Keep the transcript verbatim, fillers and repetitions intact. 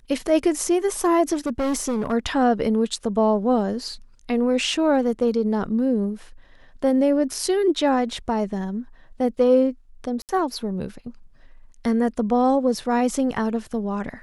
If they could see the sides of the basin or tub in which the ball was, and were sure that they did not move, then they would soon judge by them that they themselves were moving, and that the ball was rising out of the water.